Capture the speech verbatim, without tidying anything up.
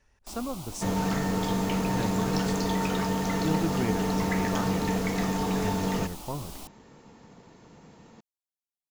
Some of the same yield a greater quantity and a better quality.